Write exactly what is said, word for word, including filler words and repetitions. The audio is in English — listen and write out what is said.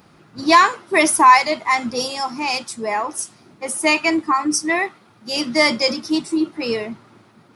Young presided and Daniel H. Wells, his second counselor, gave the dedicatory prayer.